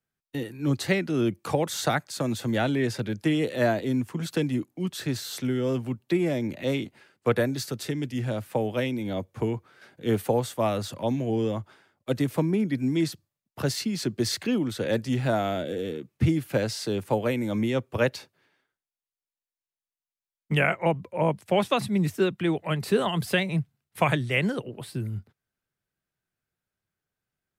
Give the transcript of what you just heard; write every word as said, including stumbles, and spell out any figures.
Notatet, kort sagt, sådan som jeg læser det, det er en fuldstændig utilsløret vurdering af, hvordan det står til med de her forureninger på øh, forsvarets områder. Og det er formentlig den mest præcise beskrivelse af de her øh, P F A S-forureninger mere bredt. Ja, og, og Forsvarsministeriet blev orienteret om sagen for halvandet år siden.